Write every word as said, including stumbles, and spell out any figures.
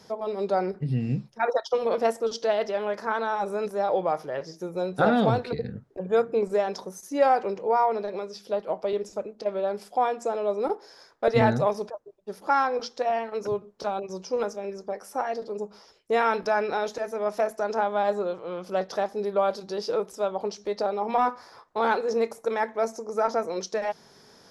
Und dann Mhm. habe ich halt schon festgestellt, die Amerikaner sind sehr oberflächlich. Sie sind sehr Ah, freundlich, okay. wirken sehr interessiert und wow. Und dann denkt man sich vielleicht auch bei jedem zweiten, der will dein Freund sein oder so, ne? Weil die halt Ja. auch so persönliche Fragen stellen und so dann so tun, als wären die super excited und so. Ja, und dann äh, stellst du aber fest, dann teilweise, äh, vielleicht treffen die Leute dich äh, zwei Wochen später nochmal und haben sich nichts gemerkt, was du gesagt hast und stellen